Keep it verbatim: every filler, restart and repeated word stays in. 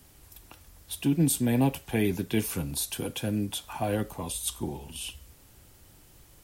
Students may not pay the difference to attend higher-cost schools.